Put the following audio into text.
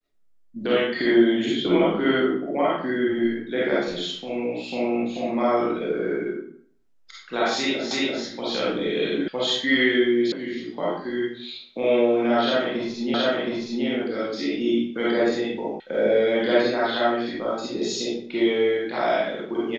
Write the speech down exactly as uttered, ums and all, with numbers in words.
Donc, euh, justement, que, pour moi, que les quartiers sont, sont, sont mal euh, classés en ce qui concerne les- parce que je crois que on n'a jamais désigné, jamais désigné un quartier et un quartier, bon, euh, un quartier n'a jamais fait partie des cinq euh, ca-